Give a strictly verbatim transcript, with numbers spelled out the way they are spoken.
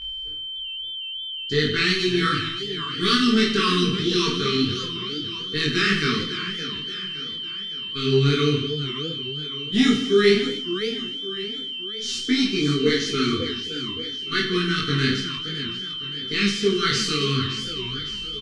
They're banging your Ronald McDonald blog though. And that helped. A little. You freak. Speaking of which though, my boy Malcolm X, guess who I saw